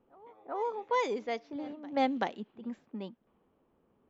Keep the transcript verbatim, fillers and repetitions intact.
Oh, what is actually meant by eating snake?